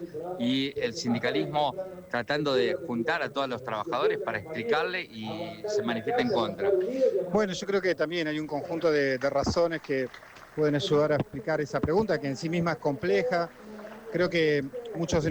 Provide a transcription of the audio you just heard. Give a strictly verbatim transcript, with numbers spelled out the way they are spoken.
y el sindicalismo tratando de juntar a todos los trabajadores para explicarle y se manifiesta en contra. Bueno, yo creo que también hay un conjunto de, de razones que pueden ayudar a explicar esa pregunta, que en sí misma es compleja. Creo que muchos